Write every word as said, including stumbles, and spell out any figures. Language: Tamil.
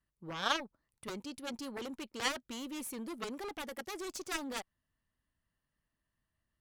Wow! Twenty twenty ஒலிம்பிக்ல P V சிந்து வெண்கலப் பதக்கத்த ஜெயிச்சிட்டாங்க.